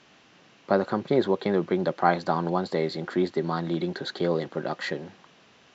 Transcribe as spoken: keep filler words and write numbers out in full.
but the company is working to bring the price down once there is increased demand leading to scale in production